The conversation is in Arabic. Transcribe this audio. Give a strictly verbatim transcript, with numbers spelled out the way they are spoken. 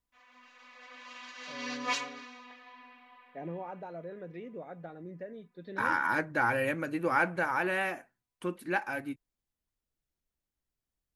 يعني هو عدى على ريال مدريد وعدى على مين تاني؟ توتنهام. عدى على ريال مدريد وعدى على توت لا دي